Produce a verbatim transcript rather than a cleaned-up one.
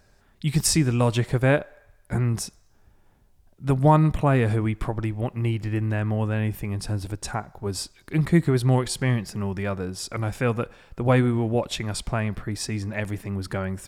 you could see the logic of it. And the one player who we probably want needed in there more than anything in terms of attack was Nkunku was more experienced than all the others. And I feel that the way we were watching us play in pre-season, everything was going th-